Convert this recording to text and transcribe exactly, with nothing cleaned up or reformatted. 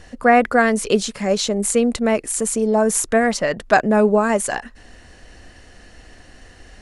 Gradgrind's education seemed to make Sissy low-spirited but no wiser.